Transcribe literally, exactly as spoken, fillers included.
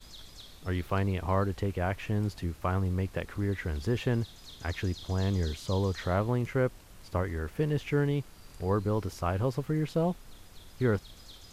Are you finding it hard to take actions to finally make that career transition, actually plan your solo traveling trip, start your fitness journey, or build a side hustle for yourself? Here are